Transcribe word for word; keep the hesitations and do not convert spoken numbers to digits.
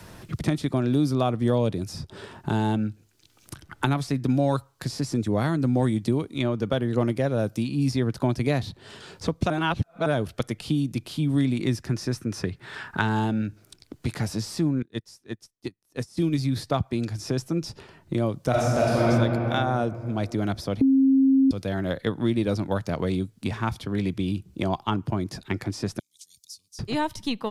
you're potentially going to lose a lot of your audience. Um, and obviously, the more consistent you are and the more you do it, you know, the better you're going to get at it, the easier it's going to get. So plan that out. But the key, the key really is consistency. Um, because as soon it's it's it, as soon as you stop being consistent, you know, that's that's when it's like, ah, I might do an episode here. So there and there. It really doesn't work that way. You you have to really be, you know, on point and consistent. You have to keep going.